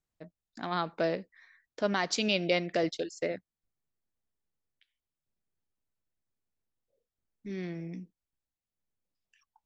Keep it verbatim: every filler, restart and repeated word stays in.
वहां पर, तो मैचिंग इंडियन कल्चर से। हम्म।